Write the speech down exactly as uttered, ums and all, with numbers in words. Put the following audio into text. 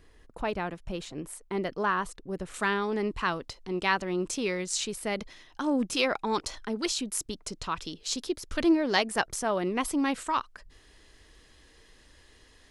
quite out of patience, and at last, with a frown and pout and gathering tears, she said, "Oh, dear aunt, I wish you'd speak to Totty. She keeps putting her legs up so and messing my frock."